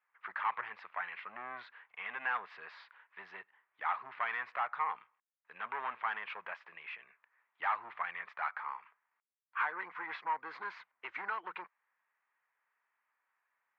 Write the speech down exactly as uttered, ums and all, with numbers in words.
For comprehensive financial news and analysis, visit yahoo finance dot com, the number one financial destination, yahoo finance dot com. Hiring for your small business? If you're not looking...